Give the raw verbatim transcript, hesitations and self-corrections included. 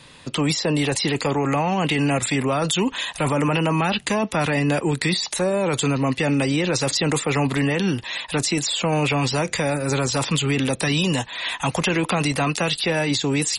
Toisany Ratsiraka Roland andrenina Arvelo Ajo Ravalo manana marka Paraina Auguste Rajonar Mampianina Hery Razafy Androfa Jean Brunel Ratsetson Jean-Jacques Razafy Joel Taina ankoatra ireo kandida mitarika izo etsika